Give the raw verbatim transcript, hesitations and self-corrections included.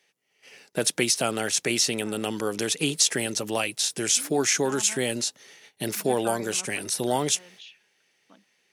That's based on our spacing and the number of, there's eight strands of lights. There's four shorter strands and four longer strands. The longest,